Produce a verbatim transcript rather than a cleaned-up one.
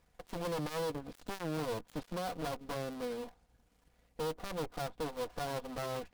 It's a little monitor that still works. It's not like brand new. It would probably cost over a thousand dollars